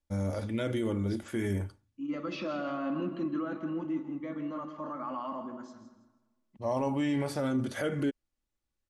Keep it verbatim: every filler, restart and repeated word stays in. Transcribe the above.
آه، اجنبي ولا ليك في ايه؟ يا باشا، ممكن دلوقتي مودي يكون جايب ان انا اتفرج على عربي مثلا. عربي مثلا بتحب؟